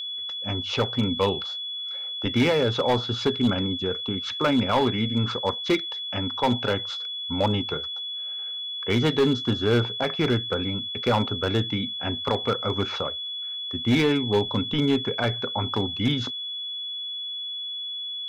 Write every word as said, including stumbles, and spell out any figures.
and shocking bills. The D A has asked the city manager to explain how readings are checked and contracts monitored. Residents deserve accurate billing, accountability, and proper oversight. The D A will continue to act until these